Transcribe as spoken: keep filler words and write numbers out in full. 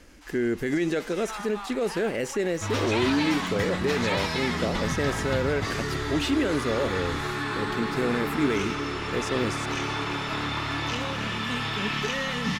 그 백우민 작가가 사진을 찍어서요 에스엔에스에 올릴 거예요. 네네. 그러니까 에스엔에스를 같이 보시면서 네. 김태훈의 프리웨이 에스엔에스